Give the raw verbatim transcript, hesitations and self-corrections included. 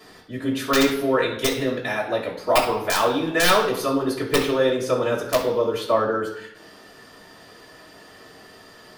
You could trade for and get him at like a proper value now. If someone is capitulating, someone has a couple of other starters.